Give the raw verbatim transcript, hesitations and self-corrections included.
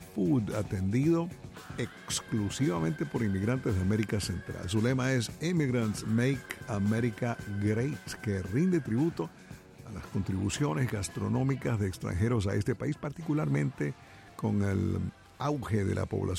food atendido exclusivamente por inmigrantes de América Central. Su lema es Immigrants Make America Great, que rinde tributo a las contribuciones gastronómicas de extranjeros a este país, particularmente con el auge de la población